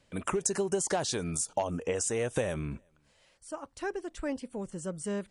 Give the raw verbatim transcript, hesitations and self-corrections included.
and critical discussions on S A F M. So October the twenty-fourth is observed